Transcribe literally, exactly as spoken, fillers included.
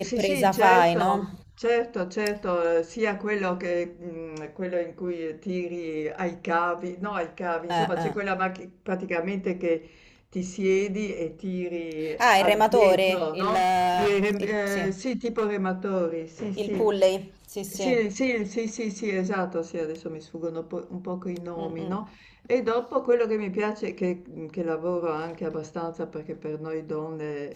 Che Sì, sì, presa fai, certo, no? certo, certo, eh, sia quello che mh, quello in cui tiri ai cavi, no ai cavi, Eh, insomma c'è eh. quella macchina praticamente che ti siedi e tiri Ah, il a- rematore, dietro, il, no? I rem- il- eh, sì, sì, tipo rematori, sì, il sì. pulley, sì, sì. Sì, sì, sì, sì, sì, esatto, sì, adesso mi sfuggono po- un poco i Mm, nomi, mm. no? E dopo quello che mi piace, che, che lavoro anche abbastanza perché per noi donne